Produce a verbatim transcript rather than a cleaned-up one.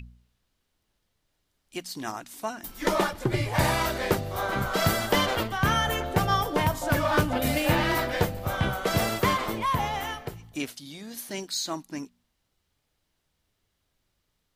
It's not fun. You ought to be having fun. Everybody, come on, have some fun with me. If you think something